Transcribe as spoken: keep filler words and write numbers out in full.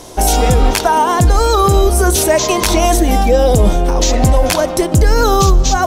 I swear if I lose a second chance with you, I wouldn't know what to do. I